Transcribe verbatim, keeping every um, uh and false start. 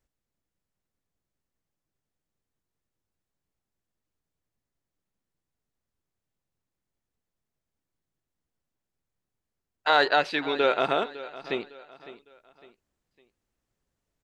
A, a segunda, aham, sim.